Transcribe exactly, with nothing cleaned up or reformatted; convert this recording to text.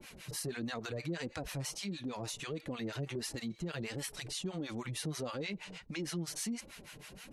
C'est le nerf de la guerre et pas facile de rassurer quand les règles sanitaires et les restrictions évoluent sans arrêt, mais on sait